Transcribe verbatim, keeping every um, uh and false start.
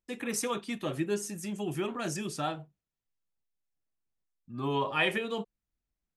Você cresceu aqui, tua vida se desenvolveu no Brasil, sabe? No... Aí veio o Dom